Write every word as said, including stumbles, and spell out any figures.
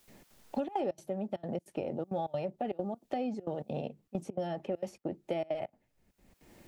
トライはしてみたんですけれども、やっぱり思った以上に道が険しくて、